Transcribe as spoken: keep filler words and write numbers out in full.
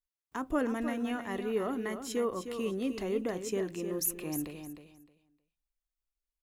Apple mananyiewo ariyo nachiewo okinyi tayudo achiel gi nus kende.